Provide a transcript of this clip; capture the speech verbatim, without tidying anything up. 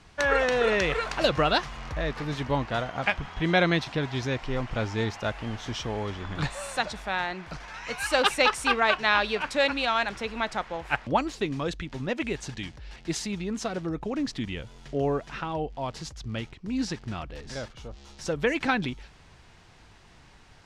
Hey! Hello, brother. É, tudo de bom, cara. Primeiramente, quero dizer que é um prazer estar aqui no Susho hoje. Such a fan. It's so sexy right now. You've turned me on. I'm taking my top off. One thing most people never get to do is see the inside of a recording studio or how artists make music nowadays. Yeah, for sure. So very kindly,